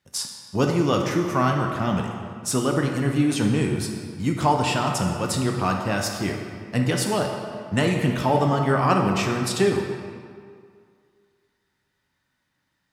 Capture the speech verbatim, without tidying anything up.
Whether you love true crime or comedy, celebrity interviews or news, you call the shots on what's in your podcast queue. And guess what? Now you can call them on your auto insurance too.